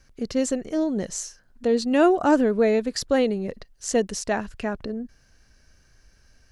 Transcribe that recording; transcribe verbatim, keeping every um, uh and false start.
"It is an illness. There's no other way of explaining it," said the staff captain.